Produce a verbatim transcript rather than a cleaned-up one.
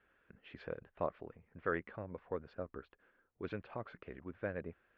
she said thoughtfully and very calm before this outburst, was intoxicated with vanity.